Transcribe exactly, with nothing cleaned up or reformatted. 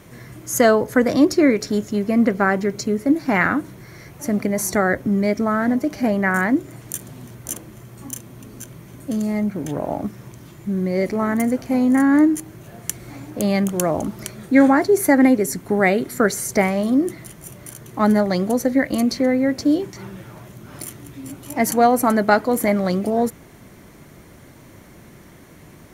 So for the anterior teeth, you can divide your tooth in half. So I'm going to start midline of the canine and roll. Midline of the canine and roll. Your Y G seventy-eight is great for staying on the linguals of your anterior teeth, as well as on the buccals and linguals.